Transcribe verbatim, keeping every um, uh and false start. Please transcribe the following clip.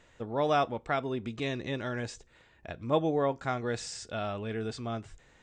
The rollout will probably begin in earnest at Mobile World Congress uh, later this month.